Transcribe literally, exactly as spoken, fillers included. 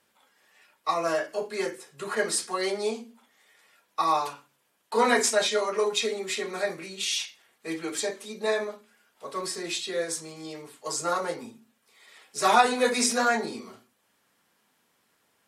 ale opět duchem spojení a konec našeho odloučení už je mnohem blíž, než byl před týdnem, potom se ještě zmíním v oznámení. Zahájíme vyznáním.